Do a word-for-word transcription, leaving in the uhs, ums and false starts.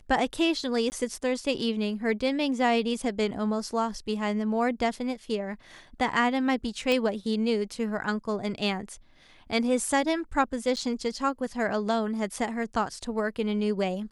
But occasionally, since Thursday evening, her dim anxieties had been almost lost behind the more definite fear that Adam might betray what he knew to her uncle and aunt. And his sudden proposition to talk with her alone had set her thoughts to work in a new way.